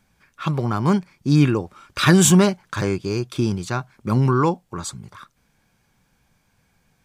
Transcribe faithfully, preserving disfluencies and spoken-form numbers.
한복남은 이 일로 단숨에 가요계의 기인이자 명물로 올라섭니다.